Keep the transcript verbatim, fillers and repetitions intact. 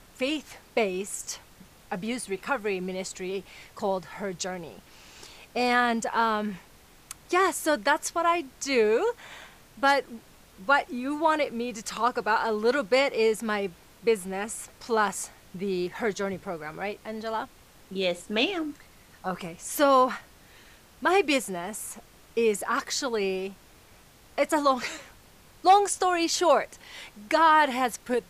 faith-based abuse recovery ministry called Her Journey. And um, yeah, so that's what I do. But what you wanted me to talk about a little bit is my business plus the Her Journey program, right, Angela? Yes, ma'am. Okay, so my business is actually, it's a long, long story short, God has put